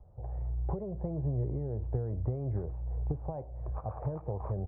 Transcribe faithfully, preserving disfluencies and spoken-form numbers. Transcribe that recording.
Putting things in your ear is very dangerous. Just like a pencil can